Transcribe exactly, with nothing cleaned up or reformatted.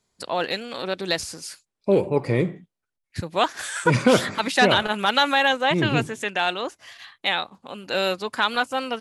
all in oder du lässt es. Oh, okay. Super. Habe ich da einen ja. anderen Mann an meiner Seite? Mhm. Was ist denn da los? Ja, und äh, so kam das dann, dass